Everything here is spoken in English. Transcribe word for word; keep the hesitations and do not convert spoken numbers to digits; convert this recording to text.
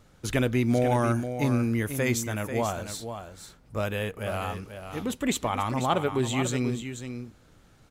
It was going to be more, more in your face, in than, your it face than it was. But it, um, it, um, it was pretty spot on. A lot of it was using...